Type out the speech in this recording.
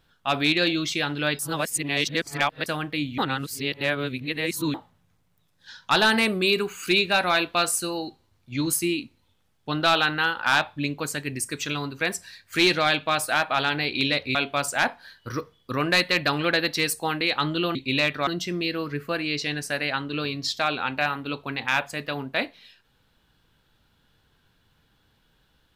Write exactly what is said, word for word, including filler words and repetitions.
ఆ వీడియో చూసి అందులో సెవెంటీ అలానే మీరు ఫ్రీగా royal pass UC పొందాలన్న app link వచ్చేసరికి డిస్క్రిప్షన్లో ఉంది friends. Free royal pass app అలానే ఇలైట్ రాయల్ పాస్ యాప్ రెండు అయితే డౌన్లోడ్ అయితే చేసుకోండి. అందులో ఇలైట్ నుంచి మీరు రిఫర్ చేసి అయినా సరే అందులో ఇన్స్టాల్ అంటే అందులో కొన్ని యాప్స్ అయితే ఉంటాయి.